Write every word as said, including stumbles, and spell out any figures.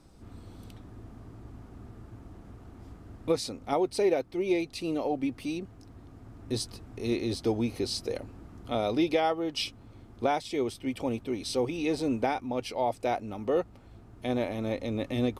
Listen, I would say that three eighteen O B P is is the weakest there. Uh, league average last year was three twenty-three, so he isn't that much off that number, and a, and a, and a, and a